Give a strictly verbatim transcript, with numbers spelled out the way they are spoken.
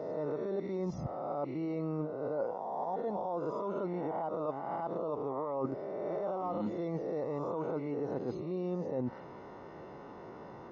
the Philippines uh, being uh, often called the social media capital of, capital of the world. We get a lot of things in social media such as memes and